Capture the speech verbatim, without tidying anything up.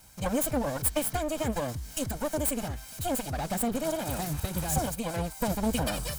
The Music Awards están llegando y tu voto decidirá quién se llevará a casa el video del año. Son los V M A veinte veintiuno.